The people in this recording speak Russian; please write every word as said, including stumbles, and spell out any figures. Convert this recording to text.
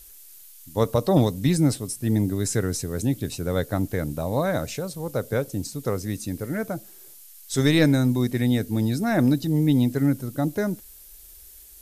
Вот потом вот бизнес, вот стриминговые сервисы возникли, все давай контент, давай, а сейчас вот опять Институт развития интернета. Суверенный он будет или нет, мы не знаем, но тем не менее интернет — это контент.